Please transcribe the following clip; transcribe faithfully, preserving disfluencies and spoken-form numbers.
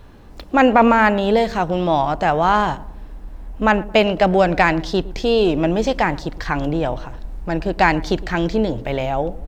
มันประมาณนี้เลยค่ะคุณหมอแต่ว่ามันเป็นกระบวนการคิดที่มันไม่ใช่การคิดครั้งเดียวค่ะมันคือการคิดครั้งที่หนึ่งไปแล้ว